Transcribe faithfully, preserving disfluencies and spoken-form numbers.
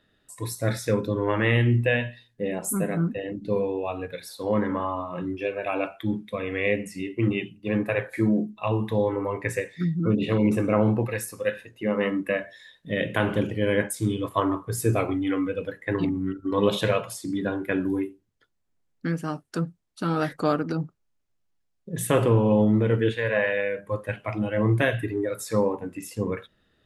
spostarsi autonomamente e a stare Mhm. attento alle persone, ma in generale a tutto, ai mezzi, quindi diventare più autonomo, anche se, come Mhm. diciamo, mi sembrava un po' presto, però effettivamente eh, tanti altri ragazzini lo fanno a questa età, quindi non vedo perché Sì, non, non lasciare la possibilità anche a lui. esatto, sono d'accordo. È stato un vero piacere poter parlare con te, ti ringrazio tantissimo per